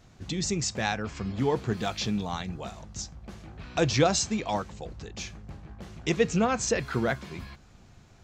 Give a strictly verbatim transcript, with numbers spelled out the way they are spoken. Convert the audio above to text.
reducing spatter from your production line welds. Adjust the arc voltage. If it's not set correctly,